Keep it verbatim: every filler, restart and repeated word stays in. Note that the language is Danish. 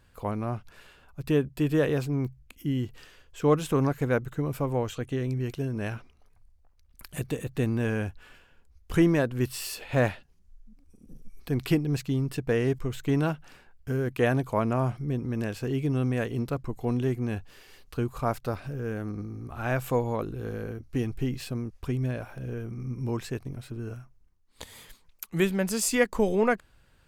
grønnere. Og det, det er der, jeg sådan i sorte stunder kan være bekymret for, at vores regering i virkeligheden er. At, at den øh, primært vil have den kendte maskine tilbage på skinner, øh, gerne grønnere, men, men altså ikke noget med at ændre på grundlæggende drivkræfter, øh, ejerforhold, øh, B N P som primær øh, målsætning osv. Hvis man så siger, at corona